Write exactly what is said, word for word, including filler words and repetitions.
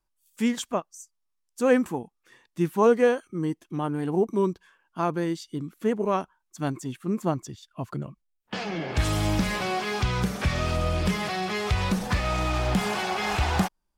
Viel Spaß! Zur Info: Die Folge mit Manuel Rothmund habe ich im Februar zweitausendfünfundzwanzig aufgenommen.